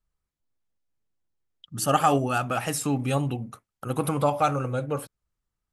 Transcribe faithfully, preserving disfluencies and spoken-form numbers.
بصراحة وبحسه بينضج. انا كنت متوقع انه لما يكبر في